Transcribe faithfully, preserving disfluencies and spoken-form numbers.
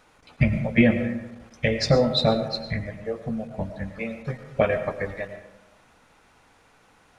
En noviembre, Eiza González emergió como contendiente para el papel de Annette.